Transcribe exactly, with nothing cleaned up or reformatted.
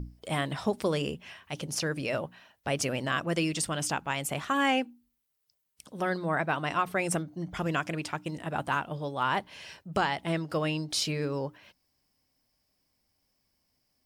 And hopefully I can serve you by doing that. Whether you just want to stop by and say hi, learn more about my offerings. I'm probably not going to be talking about that a whole lot, but I am going to